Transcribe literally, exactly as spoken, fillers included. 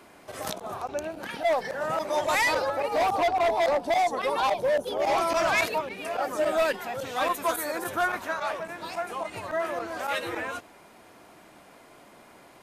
I'm in the snow, girl. Go back. Don't touch my phone. Don't touch my phone. That's your right. That's your right. I'm a fucking independent. I'm an independent fucking journalist.